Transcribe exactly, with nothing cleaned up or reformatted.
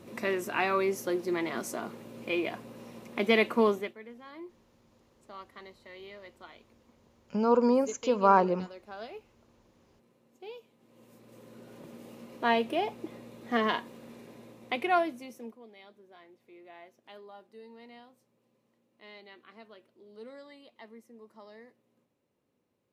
because I always like do my nails, so here you go. I did a cool zipper design, so I'll kind of show you. It's like Нурминский валим. See? Like it? Haha. I could always do some cool nail designs for you guys. I love doing my nails. And um, I have like literally every single color